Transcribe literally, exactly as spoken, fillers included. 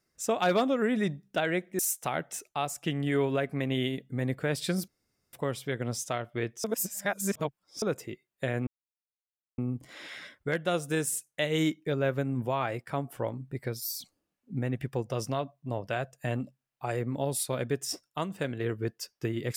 So I want to really directly start asking you like many, many questions. Of course, we're going to start with facility and where does this A eleven Y come from? Because many people does not know that. And I'm also a bit unfamiliar with the